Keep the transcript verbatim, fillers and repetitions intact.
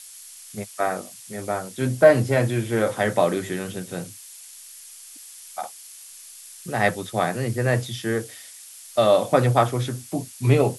明白了，明白了。就但你现在就是还是保留学生身份。啊，那还不错啊。那你现在其实，呃，换句话说是不没有